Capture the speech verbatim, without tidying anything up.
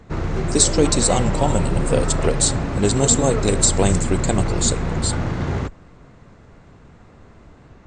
This trait is uncommon in invertebrates and is most likely explained through chemical signals.